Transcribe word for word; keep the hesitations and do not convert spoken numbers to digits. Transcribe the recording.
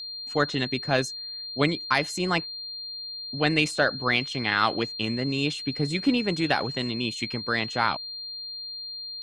fortunate because when I've seen like when they start branching out within the niche, because you can even do that within the niche, you can branch out.